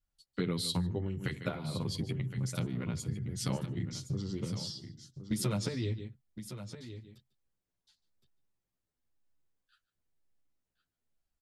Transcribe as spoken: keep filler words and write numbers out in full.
pero son como infectados y tienen como esta vibra así de zombies. No sé si has visto la serie. ¿Visto la serie?